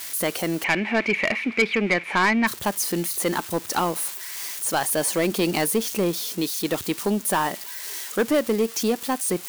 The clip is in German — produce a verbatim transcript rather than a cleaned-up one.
erkennen kann, hört die Veröffentlichung der Zahlen nach Platz fünfzehn abrupt auf. Zwar ist das Ranking ersichtlich, nicht jedoch die Punktzahl. Ripple belegt hier Platz siebzehn.